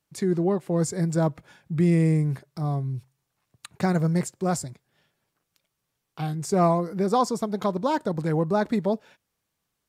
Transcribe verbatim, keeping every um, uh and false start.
to the workforce ends up being um, kind of a mixed blessing. And so there's also something called the Black Double Day, where Black people